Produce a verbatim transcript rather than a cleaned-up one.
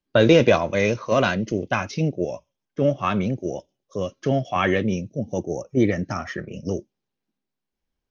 本列表为荷兰驻大清国、中华民国和中华人民共和国历任大使名录。